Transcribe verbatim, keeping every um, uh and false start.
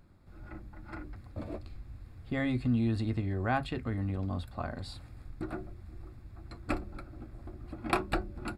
Here you can use either your ratchet or your needle nose pliers.